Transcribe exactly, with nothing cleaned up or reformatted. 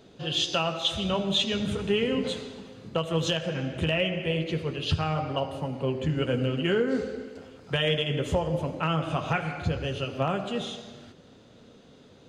De staatsfinanciën verdeeld. Dat wil zeggen een klein beetje voor de schaamlab van cultuur en milieu. Beide in de vorm van aangeharkte reservaatjes.